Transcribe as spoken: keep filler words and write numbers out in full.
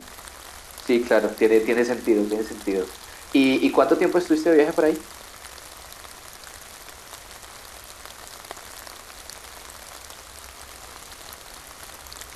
Sí, claro, tiene, tiene sentido, tiene sentido. ¿Y, y cuánto tiempo estuviste de viaje por ahí?